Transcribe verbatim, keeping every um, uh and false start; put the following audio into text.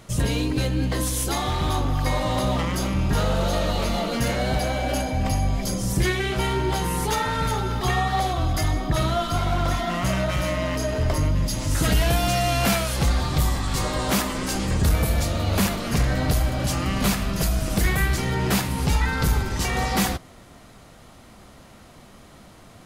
Singing this song for my mother, singing this song for my mother, singing this song for my mother.